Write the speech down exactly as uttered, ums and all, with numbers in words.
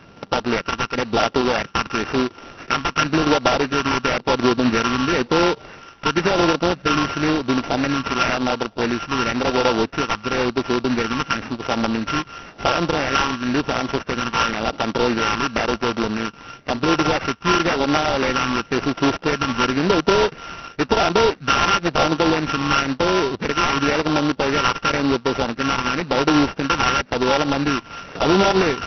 పదులు ఎక్కడికక్కడే బ్లాకులుగా ఏర్పాటు చేసి అంత కంప్లీట్ గా బారికేడ్ అయితే ఏర్పాటు చేయడం జరిగింది. అయితే కొద్దిసేపటితో పోలీసులు దీనికి సంబంధించి లా అండ్ ఆర్డర్ పోలీసులు వీరందరూ కూడా వచ్చి అబ్జర్వ్ అయితే చేయడం జరిగింది. ఫంక్షన్ కు సంబంధించి సాయంత్రం ఎలా ఉంటుంది, ఫ్యాన్స్ వస్తే కనుక వాళ్ళని ఎలా కంట్రోల్ చేయాలి, బారికేడ్లు ఉన్నాయి కంప్లీట్ గా సెక్యూర్ గా ఉన్నాయా లేదా అని చెప్పేసి చూసుకోవడం జరిగింది. అయితే ఇతర అంటే దానికి పవన్ కళ్యాణ్ సినిమా అంటే ఇక్కడికి ఐదు వేల మంది పైగా వస్తారని చెప్పేసి అనుకున్నారు. కానీ బయట చూస్తుంటే దాదాపు పదివేల మంది అభిమానులు